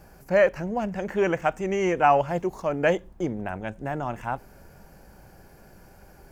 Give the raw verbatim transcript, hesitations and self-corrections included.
ทั้งวันทั้งคืนเลยครับที่นี่เราให้ทุกคนได้อิ่มหนำกันแน่นอนครับ